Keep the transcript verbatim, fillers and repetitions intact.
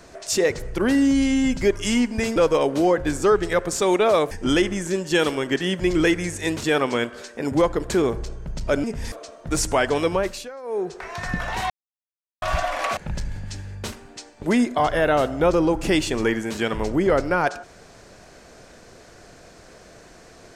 Check three. Good evening. Another award-deserving episode of Ladies and Gentlemen. Good evening, ladies and gentlemen, and welcome to a, the Spike on the Mic show. We are at another location, ladies and gentlemen. We are not